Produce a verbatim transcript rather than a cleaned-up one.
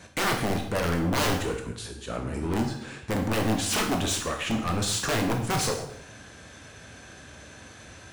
If he is bearing my judgment, said John Mangles, then bringing certain destruction on a stranded vessel.